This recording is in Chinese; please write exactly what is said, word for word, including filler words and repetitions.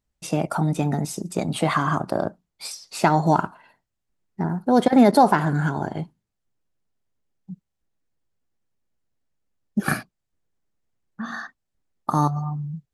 些空间跟时间去好好的消化啊。所以我觉得你的做法很好诶。哦，